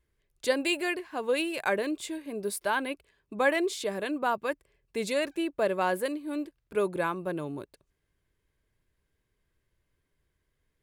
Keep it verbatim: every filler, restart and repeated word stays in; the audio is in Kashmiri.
چٔنٛدی گَڑھ ہوٲیی اڈَن چھُ ہِنٛدُستانٕکۍ بَڑٮ۪ن شہرن باپتھ تِجٲرتی پروازن ہُنٛد پروگرام بنوومُت۔